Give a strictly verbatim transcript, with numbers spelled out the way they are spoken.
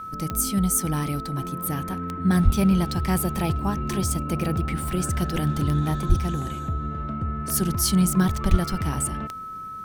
Protezione solare automatizzata, mantieni la tua casa tra i quattro e i sette gradi più fresca durante le ondate di calore. Soluzioni smart per la tua casa.